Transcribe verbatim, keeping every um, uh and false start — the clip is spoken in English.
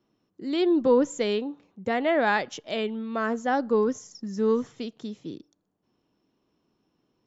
Lim Bo Seng Danaraj and Masagos Zulkifli